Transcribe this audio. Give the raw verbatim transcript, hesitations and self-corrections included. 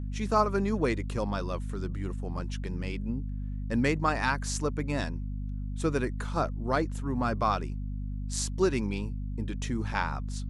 she thought of a new way to kill my love for the beautiful Munchkin maiden, and made my axe slip again, so that it cut right through my body, splitting me into two halves.